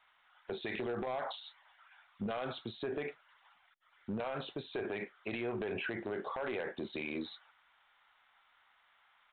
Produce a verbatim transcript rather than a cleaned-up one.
vesicular blocks, non-specific, non-specific idioventricular cardiac disease,